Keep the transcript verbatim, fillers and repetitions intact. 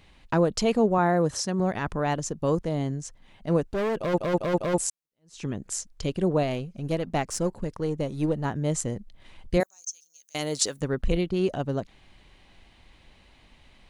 I would take a wire with similar apparatus at both ends and would throw it over, over, over instruments, take it away, and get it back so quickly that you would not miss it, thereby taking advantage of the rapidity of electricity.